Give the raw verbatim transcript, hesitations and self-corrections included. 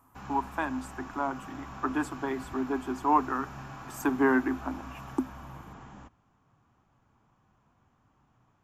who offends the clergy or disobeys religious order is severely punished.